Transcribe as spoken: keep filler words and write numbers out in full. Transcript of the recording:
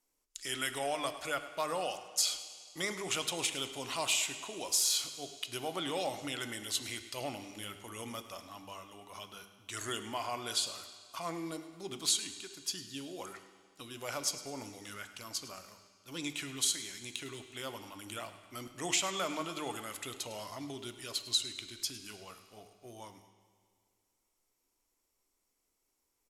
illegala preparat. Min brorsa torskade på en haschpsykos och det var väl jag mer eller mindre som hittade honom nere på rummet där när han bara låg och hade grymma hallisar. Han bodde på psyket i tio år och vi var och hälsade på någon gång i veckan sådär. Det var inget kul att se, inget kul att uppleva när man är grabb. Men brorsan lämnade drogerna efter ett tag. Han bodde alltså på psyket i tio år och, och